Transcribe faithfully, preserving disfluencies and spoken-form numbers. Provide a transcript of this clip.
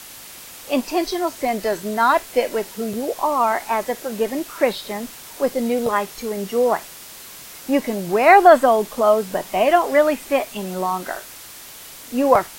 Intentional sin does not fit with who you are as a forgiven Christian with a new life to enjoy. You can wear those old clothes, but they don't really fit any longer. You are